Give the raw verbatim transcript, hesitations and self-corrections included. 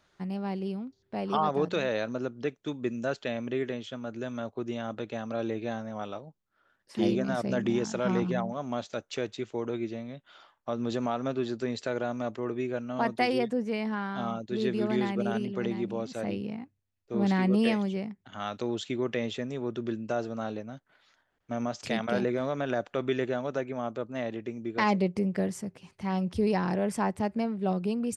आने वाली हूँ, पहले ही हाँ वो बता तो दूँ। है यार, मतलब देख तू बिंदास, कैमरे की टेंशन मतलब, मैं खुद यहाँ पे कैमरा लेके आने वाला हूँ। ठीक सही है में, ना, अपना सही में यार, डीएसएलआर हाँ लेके हाँ। आऊंगा, मस्त अच्छी अच्छी फोटो खींचेंगे। और मुझे मालूम है तुझे तो इंस्टाग्राम में अपलोड भी करना है, और पता ही है तुझे तुझे, हाँ, हाँ तुझे वीडियो वीडियोस बनानी, बनानी रील पड़ेगी बनानी बहुत है, सारी। सही है। तो उसकी कोई बनानी है मुझे। टेंशन, हाँ तो उसकी कोई टेंशन नहीं, वो तू बिंदास बना लेना। मैं मस्त ठीक कैमरा है। लेके आऊंगा, मैं लैपटॉप भी लेके आऊंगा ताकि वहां पे अपने एडिटिंग भी कर सकूँ। एडिटिंग कर सके, थैंक यू यार, और साथ साथ में व्लॉगिंग भी